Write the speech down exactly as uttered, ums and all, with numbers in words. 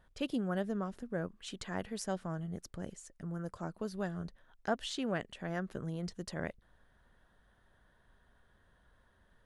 Taking one of them off the rope, she tied herself on in its place, and when the clock was wound, up she went triumphantly into the turret.